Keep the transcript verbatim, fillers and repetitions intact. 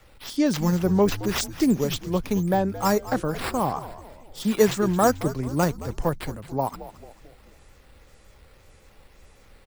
He is one of the most distinguished-looking men I ever saw. He is remarkably like the portrait of Locke.